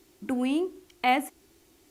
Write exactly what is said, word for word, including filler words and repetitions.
doing as